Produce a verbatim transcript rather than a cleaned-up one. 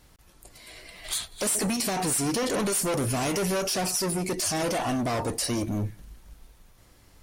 Das Gebiet war besiedelt und es wurde Weidewirtschaft sowie Getreideanbau betrieben.